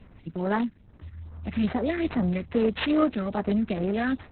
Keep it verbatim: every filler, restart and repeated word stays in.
時報咧，其實咧喺尋日嘅朝早八點幾啦，